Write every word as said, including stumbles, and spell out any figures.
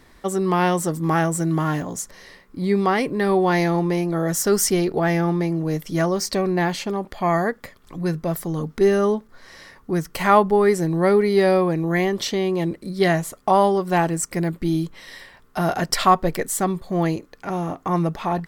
miles and miles of miles and miles. You might know Wyoming or associate Wyoming with Yellowstone National Park, with Buffalo Bill, with cowboys and rodeo and ranching. And yes, all of that is going to be uh, a topic at some point uh, on the podcast.